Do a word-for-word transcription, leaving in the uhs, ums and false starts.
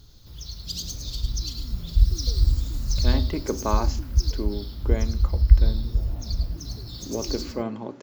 Can I take a bus to Grand Copthorne Waterfront Hotel?